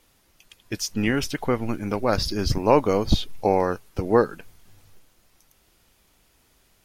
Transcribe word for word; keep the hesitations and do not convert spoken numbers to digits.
Its nearest equivalent in the West is "logos" or "the word".